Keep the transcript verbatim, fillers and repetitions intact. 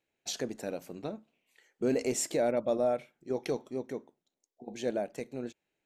başka bir tarafında böyle eski arabalar, yok yok yok yok, objeler, teknoloji